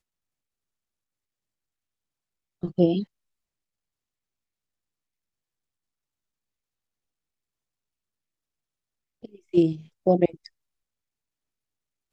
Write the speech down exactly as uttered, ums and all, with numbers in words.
Ok. Sí, correcto.